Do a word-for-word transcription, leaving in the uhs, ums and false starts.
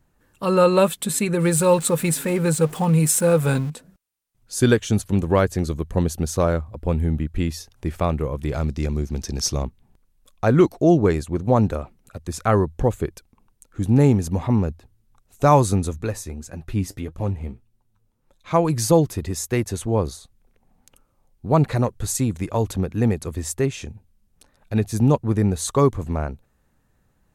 Allah loves to see the results of His favors upon His servant. Selections from the writings of the promised Messiah, upon whom be peace, the founder of the Ahmadiyya movement in Islam. I look always with wonder at this Arab prophet, whose name is Muhammad. Thousands of blessings and peace be upon him. How exalted his status was. One cannot perceive the ultimate limit of his station, and it is not within the scope of man